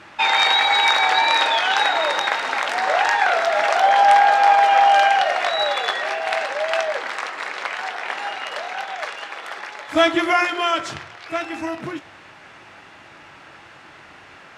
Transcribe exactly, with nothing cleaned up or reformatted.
Thank you very much. Thank you for appreciating.